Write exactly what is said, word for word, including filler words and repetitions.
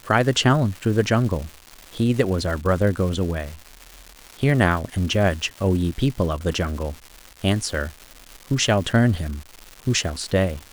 Cry the challenge through the jungle, he that was our brother goes away. Hear now and judge, O ye people of the jungle. Answer, who shall turn him, who shall stay?